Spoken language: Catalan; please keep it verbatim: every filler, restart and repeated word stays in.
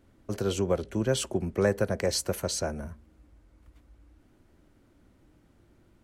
Altres obertures completen aquesta façana.